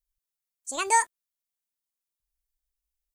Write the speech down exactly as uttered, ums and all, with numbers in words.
セカンド